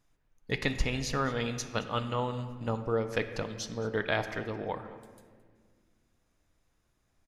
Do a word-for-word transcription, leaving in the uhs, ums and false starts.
It contains the remains of an unknown number of victims murdered after the war.